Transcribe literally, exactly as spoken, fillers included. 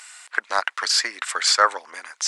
could not proceed for several minutes.